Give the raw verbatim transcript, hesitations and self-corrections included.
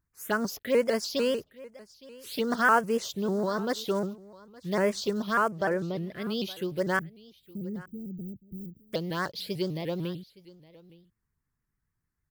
ꯁꯪꯁꯀ꯭ꯔꯤꯠ ꯑꯁꯤ ꯁꯤꯝꯍꯥ ꯚꯤꯁꯅꯨ ꯑꯃꯁꯨꯡ ꯅꯔꯁꯤꯝꯍꯥ ꯕꯔꯃꯟ ꯑꯅꯤꯁꯨꯕꯅ ꯁꯤꯖꯤꯟꯅꯔꯝꯃꯤ꯫